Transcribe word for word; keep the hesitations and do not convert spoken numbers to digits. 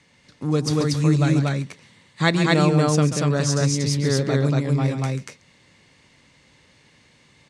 What's, what's for you, like, like, how do you how know, do you know when something rests in your spirit, like when, like, when you're like, like